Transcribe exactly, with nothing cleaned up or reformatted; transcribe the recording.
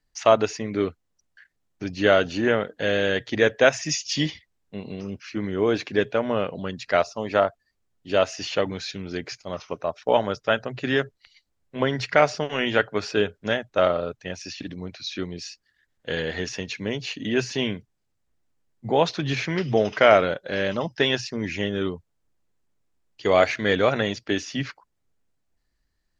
Cansado assim do, do dia a dia. É, queria até assistir um, um filme hoje, queria até uma, uma indicação. Já, já assisti alguns filmes aí que estão nas plataformas, tá? Então queria uma indicação aí, já que você, né, tá, tem assistido muitos filmes é, recentemente. E assim, gosto de filme bom, cara. É, não tem assim um gênero que eu acho melhor, né, em específico.